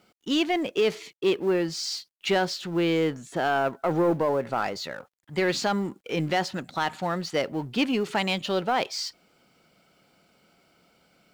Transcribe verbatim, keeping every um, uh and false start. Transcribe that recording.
even if it was just with uh, a robo-advisor, there are some investment platforms that will give you financial advice.